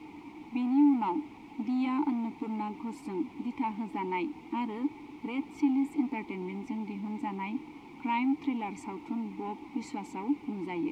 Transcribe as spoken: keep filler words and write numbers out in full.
बेनि उनाव दिया अन्नपुर्णा घोषजों दिथा होजानाय आरो रेड चिलिज एन्टारटेनमेन्टजों दिहुनजानाय क्राइम थ्रिलार सावथुन बब बिश्वासआव नुजायो।